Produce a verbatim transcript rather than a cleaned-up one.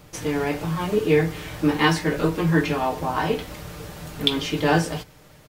Stay right behind the ear. I'm going to ask her to open her jaw wide, and when she does, I